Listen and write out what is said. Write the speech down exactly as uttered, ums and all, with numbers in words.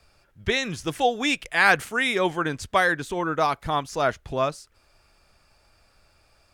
Binge the full week ad-free over at inspired disorder dot com slash plus.